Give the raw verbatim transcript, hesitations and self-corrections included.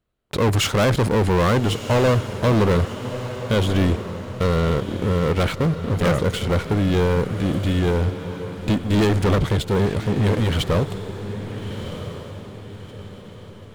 overschrijft of override, dus alle andere S drie uh, uh, rechten, of ja. access rechten die, uh, die, die, uh, die, die je eventueel hebt ingesteld.